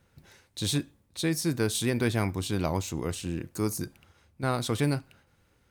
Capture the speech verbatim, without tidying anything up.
只是这次的实验对象不是老鼠，而是鸽子。那首先呢，